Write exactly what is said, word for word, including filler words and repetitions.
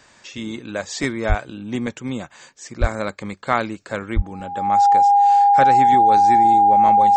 la Syria limetumia silaha za kemikali karibu na Damascus. Hata hivyo, waziri wa mambo